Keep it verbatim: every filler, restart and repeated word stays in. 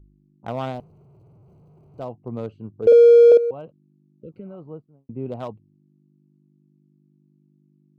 I want to self-promotion for what? What can those listening do to help